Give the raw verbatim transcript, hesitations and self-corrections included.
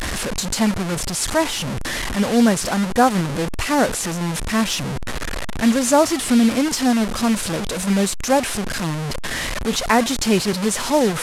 effort to temper with discretion an almost ungovernable paroxysm of passion, and resulted from an internal conflict of the most dreadful kind, which agitated his whole